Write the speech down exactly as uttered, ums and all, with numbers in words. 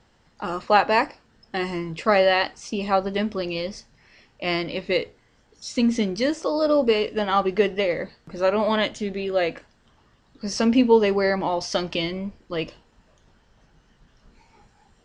uh, flat back and try that, see how the dimpling is, and if it sinks in just a little bit, then I'll be good there, because I don't want it to be like, because some people, they wear them all sunk in, like,